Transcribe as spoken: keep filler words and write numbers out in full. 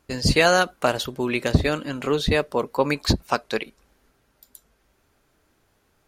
Licenciada para su publicación en Rusia por Comics Factory.